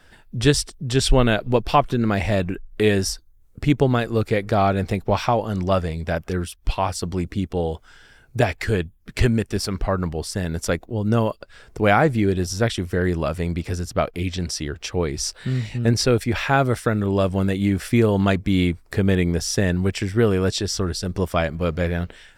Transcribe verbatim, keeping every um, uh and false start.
Just just want to, what popped into my head is people might look at God and think, well, how unloving that there's possibly people that could commit this unpardonable sin. It's like, well, no, the way I view it is it's actually very loving because it's about agency or choice. Mm-hmm. And so if you have a friend or loved one that you feel might be committing the sin, which is really, let's just sort of simplify it and boil it back down,